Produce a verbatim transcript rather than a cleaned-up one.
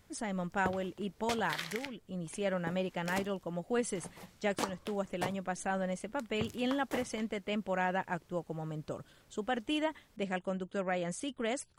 Simon Powell y Paula Abdul iniciaron American Idol como jueces. Jackson estuvo hasta el año pasado en ese papel y en la presente temporada actuó como mentor. Su partida deja al conductor Ryan Seacrest